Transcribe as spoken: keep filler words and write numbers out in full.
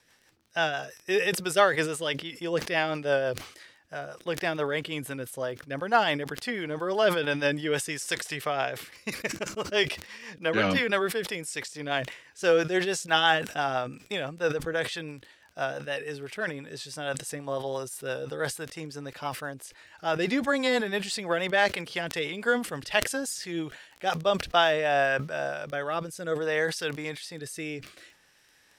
uh, it, it's bizarre because it's like you, you look down the uh, look down the rankings and it's like number nine, number two, number eleven, and then U S C's sixty-five. Like number yeah. two, number fifteen, sixty-nine. So they're just not, um, you know, the, the production uh, that is returning is just not at the same level as the, the rest of the teams in the conference. Uh, they do bring in an interesting running back in Keontae Ingram from Texas, who got bumped by uh, uh, by Robinson over there. So it'd be interesting to see